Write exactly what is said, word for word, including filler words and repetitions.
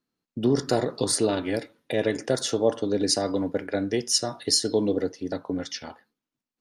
Durtar-Oslager era il terzo porto dell'esagono per grandezza e secondo per attività commerciale.